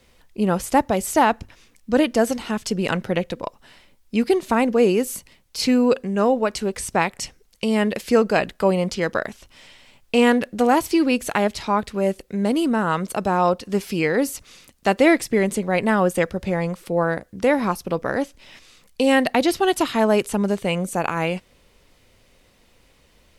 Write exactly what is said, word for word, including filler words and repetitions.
you know, step by step, but it doesn't have to be unpredictable. You can find ways to know what to expect and feel good going into your birth. And the last few weeks, I have talked with many moms about the fears that they're experiencing right now as they're preparing for their hospital birth. And I just wanted to highlight some of the things that I